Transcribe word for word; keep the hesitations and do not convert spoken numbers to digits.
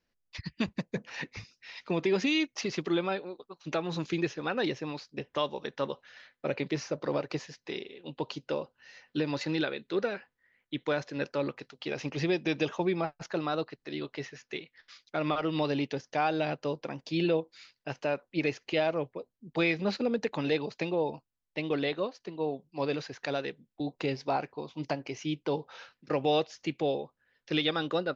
Como te digo, sí, sí, sin problema, u- juntamos un fin de semana y hacemos de todo, de todo, para que empieces a probar qué es este, un poquito la emoción y la aventura y puedas tener todo lo que tú quieras. Inclusive desde el hobby más calmado que te digo que es este, armar un modelito a escala, todo tranquilo, hasta ir a esquiar o pu- pues no solamente con Legos, tengo, tengo Legos, tengo modelos a escala de buques, barcos, un tanquecito, robots tipo, se le llaman Gundam,